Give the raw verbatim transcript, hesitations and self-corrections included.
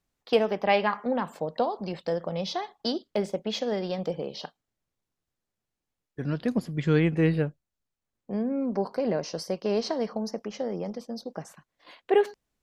quiero que traiga una foto de usted con ella y el cepillo de dientes de ella. Pero no tengo cepillo de dientes de ella. Mm, búsquelo, yo sé que ella dejó un cepillo de dientes en su casa. Pero